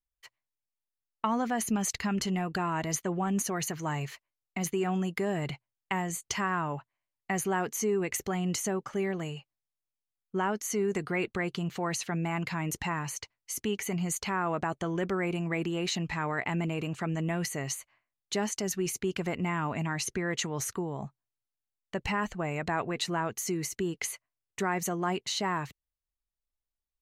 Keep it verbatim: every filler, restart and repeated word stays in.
All of us must come to know God as the one source of life, as the only good, as Tao, as Lao Tzu explained so clearly. Lao Tzu, the great breaking force from mankind's past, speaks in his Tao about the liberating radiation power emanating from the Gnosis, just as we speak of it now in our spiritual school. The pathway about which Lao Tzu speaks drives a light shaft